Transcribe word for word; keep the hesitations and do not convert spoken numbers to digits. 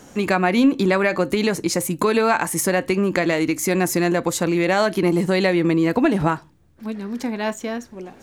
Mónica Marín y Laura Cotelos, ella es psicóloga, asesora técnica de la Dirección Nacional de Apoyo al Liberado, a quienes les doy la bienvenida. ¿Cómo les va? Bueno, muchas gracias por la,